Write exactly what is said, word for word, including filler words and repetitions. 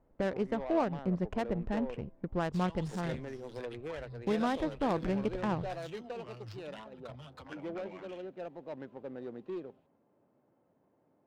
"There is a horn in the cabin pantry," replied Martin Hearn. "We might as well bring it out."